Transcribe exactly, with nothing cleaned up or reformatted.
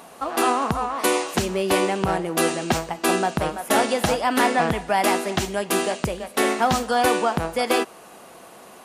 See me in the morning with a mop back on my face. So you see I'm a lonely brother, so you know you got taste. I won't go to work today.